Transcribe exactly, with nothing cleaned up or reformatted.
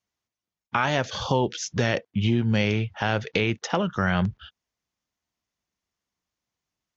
I have hopes that you may have a Telegram